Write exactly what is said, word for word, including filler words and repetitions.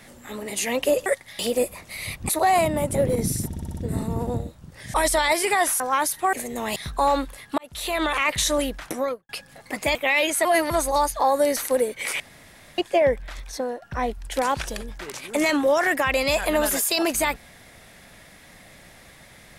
I'm gonna drink it. I hate it. I swear and I do this. No. Alright, so as you guys saw last part, even though I, um, my camera actually broke. But that guy, so I almost lost all those footage. Right there. So I dropped it. And then water got in it, and it was the same exact